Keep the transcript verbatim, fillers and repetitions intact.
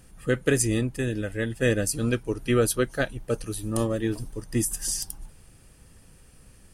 Fue presidente de la Real Federación Deportiva Sueca y patrocinó a varios deportistas.